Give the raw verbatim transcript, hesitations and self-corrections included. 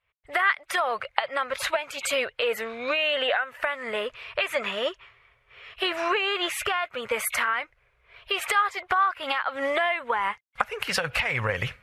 That dog at number twenty-two is really unfriendly, isn't he? He really scared me this time. He started barking out of nowhere. I think he's okay, really.